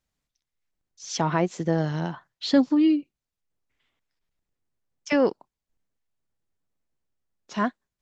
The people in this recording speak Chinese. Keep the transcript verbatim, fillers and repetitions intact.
小孩子的胜负欲，就啥？